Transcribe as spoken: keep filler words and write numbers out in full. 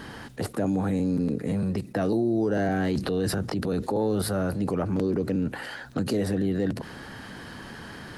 estamos en, en dictadura y todo ese tipo de cosas. Nicolás Maduro que no, no quiere salir del